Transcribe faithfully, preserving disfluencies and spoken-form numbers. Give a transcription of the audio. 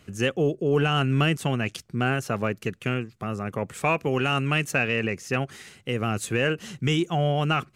Il disait au, au lendemain de son acquittement, ça va être quelqu'un, je pense, encore plus fort. Puis au lendemain de sa réélection éventuelle. Mais on en